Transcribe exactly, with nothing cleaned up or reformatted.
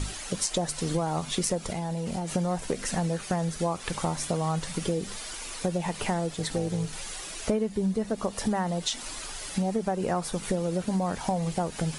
"It's just as well," she said to Annie, as the Northwicks and their friends walked across the lawn to the gate, where they had carriages waiting. "They'd have been difficult to manage, and everybody else will feel a little more at home without them."